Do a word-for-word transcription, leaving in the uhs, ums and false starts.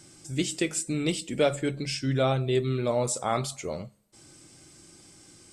wichtigsten nicht überführten Schüler neben Lance Armstrong.